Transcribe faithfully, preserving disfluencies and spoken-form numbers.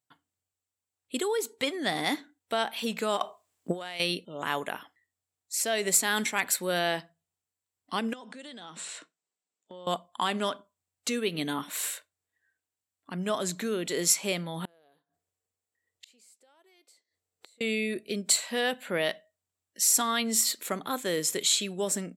He'd always been there, but he got way louder. So the soundtracks were, I'm not good enough, or I'm not doing enough. I'm not as good as him or her. She started to interpret signs from others that she wasn't